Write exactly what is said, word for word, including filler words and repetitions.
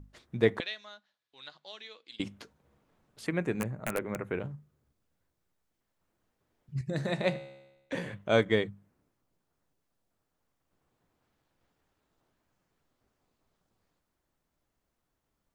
de crema, unas Oreo y listo. ¿Sí me entiendes a lo que me refiero? Ok.